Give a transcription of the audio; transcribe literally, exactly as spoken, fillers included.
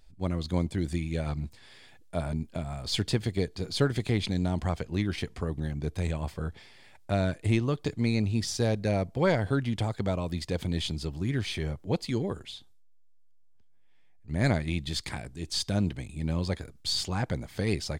when I was going through the um, uh, uh, certificate certification in nonprofit leadership program that they offer. Uh, he looked at me and he said, uh, boy, I heard you talk about all these definitions of leadership. What's yours? Man, I, he just kind of, it stunned me, you know, it was like a slap in the face. Like,